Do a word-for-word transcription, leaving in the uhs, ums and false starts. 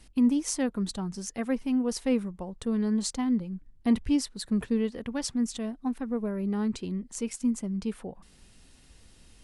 In these circumstances, everything was favourable to an understanding, and peace was concluded at Westminster on February nineteenth, sixteen seventy-four.